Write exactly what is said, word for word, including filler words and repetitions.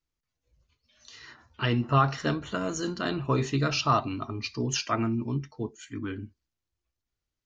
Einparkrempler sind ein häufiger Schaden an Stoßstangen und Kotflügeln.